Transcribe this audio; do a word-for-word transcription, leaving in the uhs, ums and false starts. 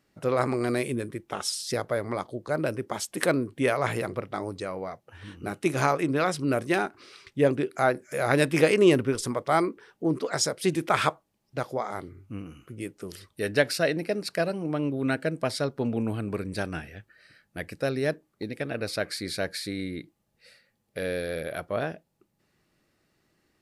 adalah mengenai identitas siapa yang melakukan dan dipastikan dialah yang bertanggung jawab. Hmm. Nah, tiga hal inilah sebenarnya yang di, uh, hanya tiga ini yang diberi kesempatan untuk eksepsi di tahap dakwaan, hmm. begitu. Ya, jaksa ini kan sekarang menggunakan pasal pembunuhan berencana ya. Nah, kita lihat ini kan ada saksi-saksi eh, apa